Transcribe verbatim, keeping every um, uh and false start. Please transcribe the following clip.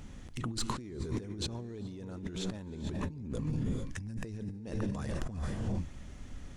It was clear that there was already an understanding between them, and that they had met by appointment.